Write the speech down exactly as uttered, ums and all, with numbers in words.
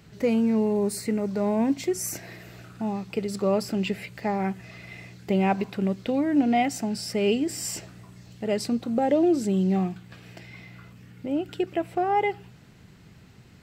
Tem os sinodontes, ó, que eles gostam de ficar... Tem hábito noturno, né? São seis. Parece um tubarãozinho, ó. Vem aqui pra fora.